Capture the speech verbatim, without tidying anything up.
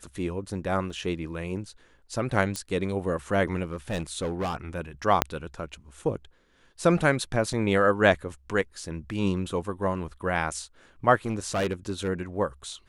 the fields and down the shady lanes, sometimes getting over a fragment of a fence so rotten that it dropped at a touch of a foot, sometimes passing near a wreck of bricks and beams overgrown with grass, marking the site of deserted works.